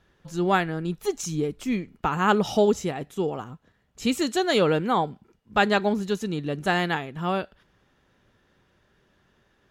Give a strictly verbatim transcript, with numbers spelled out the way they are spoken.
之外呢，你自己也去把它 hold 起来做啦。其实真的有人那种搬家公司，就是你人站在那里，他会